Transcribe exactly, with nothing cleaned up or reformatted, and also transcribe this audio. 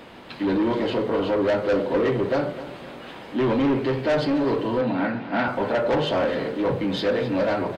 Y le digo que soy profesor de arte del colegio y tal. Le digo, mire, usted está haciendo todo mal. Ah, otra cosa, eh, los pinceles no eran los